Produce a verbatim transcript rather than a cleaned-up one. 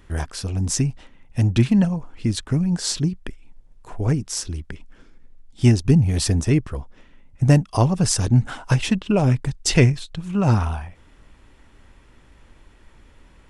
Your Excellency, and do you know he is growing sleepy, quite sleepy. He has been here since April, and then all of a sudden I should like a taste of lye.